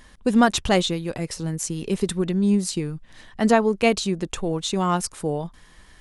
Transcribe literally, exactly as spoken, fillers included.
With much pleasure, Your Excellency, if it would amuse you, and I will get you the torch you ask for.